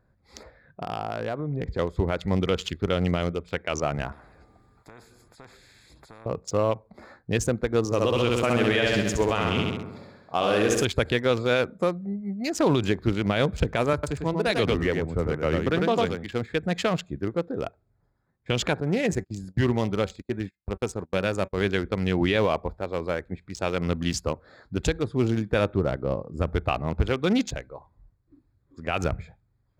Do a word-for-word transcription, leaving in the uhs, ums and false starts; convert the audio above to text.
A ja bym nie chciał słuchać mądrości, które oni mają do przekazania. To jest coś, co, co nie jestem tego za dobrze w stanie wyjaśnić słowami, ale jest coś takiego, że to nie są ludzie, którzy mają przekazać coś mądrego drugiemu człowiekowi. Broń Boże, piszą świetne książki, tylko tyle. Książka to nie jest jakiś zbiór mądrości. Kiedyś profesor Pereza powiedział i to mnie ujęło, a powtarzał za jakimś pisarzem noblistą. Do czego służy literatura? Go zapytano. On powiedział, do niczego. Zgadzam się.